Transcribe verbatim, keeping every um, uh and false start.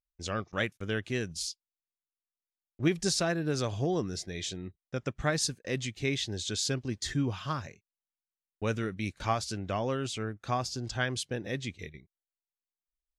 These aren't right for their kids. We've decided as a whole in this nation that the price of education is just simply too high, whether it be cost in dollars or cost in time spent educating.